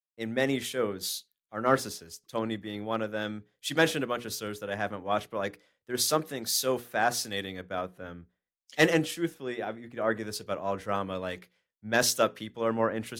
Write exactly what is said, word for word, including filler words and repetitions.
in many shows are narcissists, Tony being one of them. She mentioned a bunch of shows that I haven't watched, but like there's something so fascinating about them. And and truthfully, I, you could argue this about all drama, like messed up people are more interesting